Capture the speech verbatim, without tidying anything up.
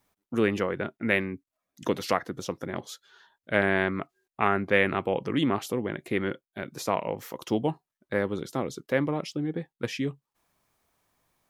really enjoyed it, and then got distracted with something else. Um, and then I bought the remaster when it came out at the start of October. Uh, was it start of September, actually, maybe, this year?